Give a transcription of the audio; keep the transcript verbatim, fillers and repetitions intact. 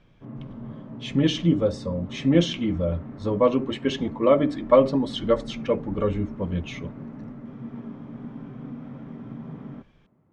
Śmieszliwe są, śmieszliwe! Zauważył pośpiesznie kulawiec i palcem ostrzegawczo pogroził w powietrzu.